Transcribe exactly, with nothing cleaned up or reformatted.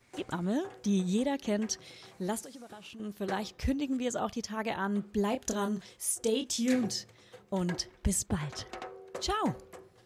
Hebamme, die jeder kennt. Lasst euch überraschen, vielleicht kündigen wir es auch die Tage an. Bleibt dran, stay tuned und bis bald. Ciao!